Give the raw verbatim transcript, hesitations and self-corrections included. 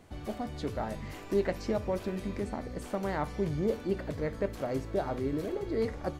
पहुंच चुका है। तो एक अच्छी अपॉर्चुनिटी के साथ इस समय आपको ये एक अट्रैक्टिव प्राइस पे अवेलेबल है, जो एक